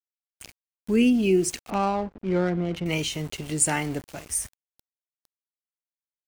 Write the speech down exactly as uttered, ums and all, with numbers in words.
We used all your imagination to design the place.